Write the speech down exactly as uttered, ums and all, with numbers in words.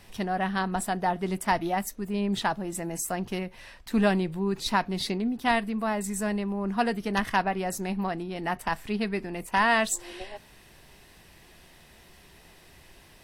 کنار هم مثلا در دل طبیعت بودیم، شب‌های زمستان که طولانی بود شب نشینی می‌کردیم با عزیزانمون. حالا دیگه نه خبری از مهمانی، نه تفریح بدون ترس.